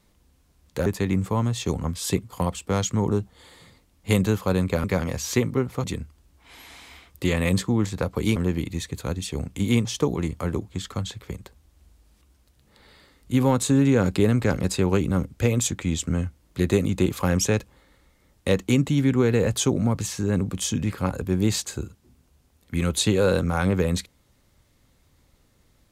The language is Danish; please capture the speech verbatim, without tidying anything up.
Der er til information om sind-krop-spørgsmålet, hentet fra den gang gang er simpel for Jin. Det er en anskuelse, der på en vediske tradition i en stålig og logisk konsekvent. I vores tidligere gennemgang af teorien om panpsykisme blev den idé fremsat, at individuelle atomer besidder en ubetydelig grad af bevidsthed. Vi noterede, at mange vanskelige